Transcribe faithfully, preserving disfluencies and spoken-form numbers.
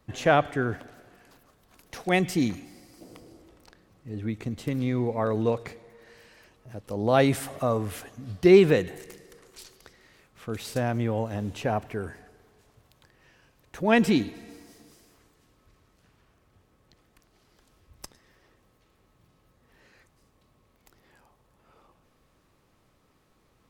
Chapter twenty, as we continue our look at the life of David. First Samuel and chapter twenty.